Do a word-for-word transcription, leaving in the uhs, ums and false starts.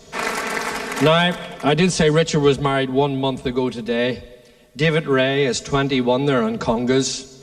Now, I did say Richard was married one month ago today. David Ray is twenty-one, they're on congas.